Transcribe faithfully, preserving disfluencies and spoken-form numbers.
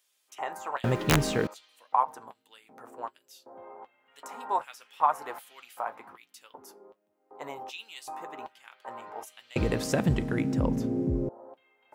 ten ceramic inserts for optimum blade performance. The table has a positive forty-five degree tilt. An ingenious pivoting cap enables a negative seven degree tilt.